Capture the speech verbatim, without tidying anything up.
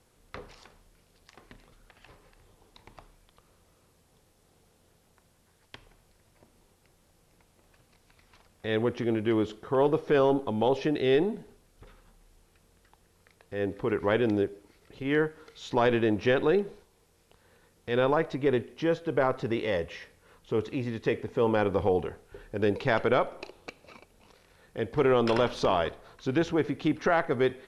And what you're going to do is curl the film emulsion in and put it right in the here, slide it in gently. And I like to get it just about to the edge so it's easy to take the film out of the holder. And then cap it up and put it on the left side. So this way, if you keep track of it,